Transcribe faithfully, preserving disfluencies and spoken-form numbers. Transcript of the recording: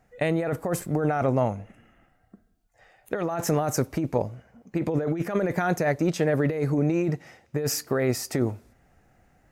And yet, of course, we're not alone. There are lots and lots of people, people that we come into contact each and every day who need this grace too.